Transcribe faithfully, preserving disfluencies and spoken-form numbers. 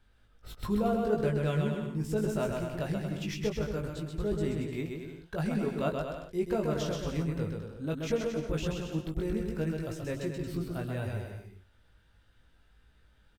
स्थूलांत्र दंडाणू निसलसारखी काही विशिष्ट प्रकारची प्रजैविके काही लोकात एका वर्षापर्यंत लक्षण उपशम उत्प्रेरित करीत असल्याचे दिसून आले आहे.